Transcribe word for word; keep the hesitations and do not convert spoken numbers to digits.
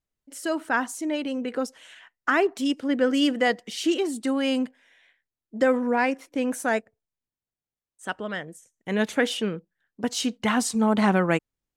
It's so fascinating because I deeply believe that she is doing the right things like supplements and nutrition, but she does not have a right